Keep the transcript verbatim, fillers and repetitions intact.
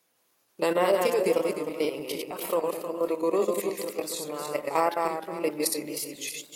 La narrativa di Roberto Bianchi affronta con un rigoroso filtro personale arti e problemi stilistici.